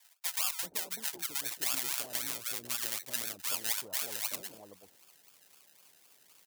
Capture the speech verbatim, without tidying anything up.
And so I do think that this could be the start. I'm not saying he's going to come in and turn into a Hall of Fame caliber